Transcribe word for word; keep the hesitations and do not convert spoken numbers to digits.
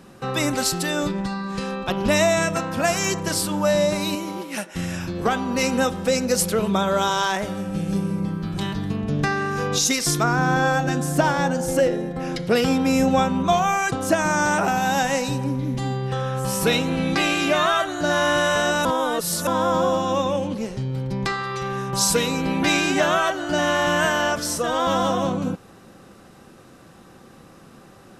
In the stew, I never played this way, running her fingers through my rhyme. She smiled and sighed and said, play me one more time, sing me your love song, sing me your love song.